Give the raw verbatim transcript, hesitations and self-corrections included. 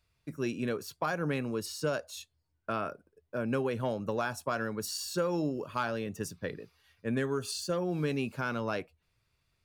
you know, Spider-Man was such uh, uh, No Way Home. The last Spider-Man was so highly anticipated, and there were so many kind of like